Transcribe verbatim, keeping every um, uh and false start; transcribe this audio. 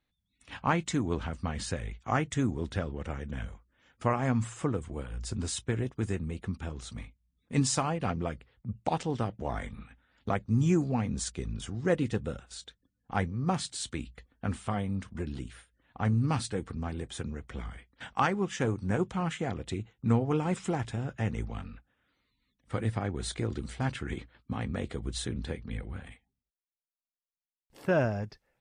I too will have my say. I too will tell what I know. For I am full of words, and the spirit within me compels me. Inside I'm like bottled-up wine, like new wineskins ready to burst. I must speak and find relief. I must open my lips and reply. I will show no partiality, nor will I flatter anyone. For if I were skilled in flattery, my Maker would soon take me away. Third,